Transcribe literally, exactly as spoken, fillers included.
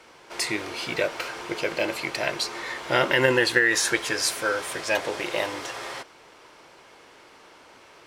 to heat up, which I've done a few times. Um, and then there's various switches for, for example, the end